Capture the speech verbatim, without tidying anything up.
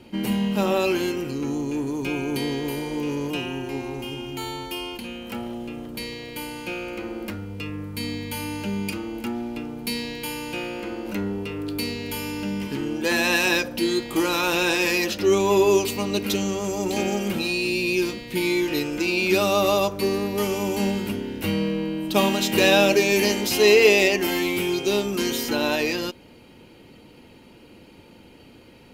Hallelujah. And after Christ rose from the tomb, he appeared in the upper room. Thomas doubted and said, "Are you the Messiah?"